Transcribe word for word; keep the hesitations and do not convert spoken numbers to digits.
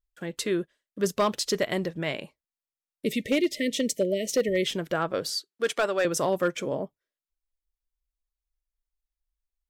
twenty-two, it was bumped to the end of May. If you paid attention to the last iteration of Davos, which by the way was all virtual,